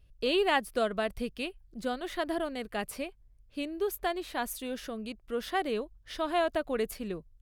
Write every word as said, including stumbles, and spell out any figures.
এই রাজদরবার থেকে জনসাধারণের কাছে হিন্দুস্তানি শাস্ত্রীয় সঙ্গীত প্রসারেও সহায়তা করেছিল।